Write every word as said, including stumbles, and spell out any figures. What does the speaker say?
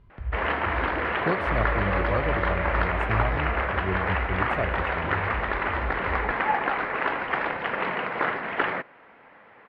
Kurz nachdem die Räuber die Bank verlassen haben, wurde die Polizei verständigt.